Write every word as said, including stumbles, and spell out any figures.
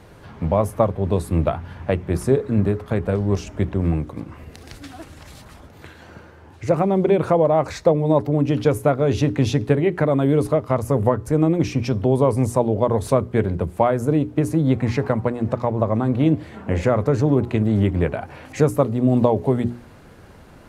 бас тартуды ұсынды. Әйтпесе індет қайта өршіп кетуі мүмкін. Жағаннан бірер хабар. ақш-та он алты он жеті жастағы жеткіншектерге коронавирусқа қарсы вакцинаның үшінші дозасын салуға рұқсат берілді. Pfizer екпесі екінші компонентті қабылдағаннан кейін жарты жыл өткенде егіледі. Жастарды иммундау ковид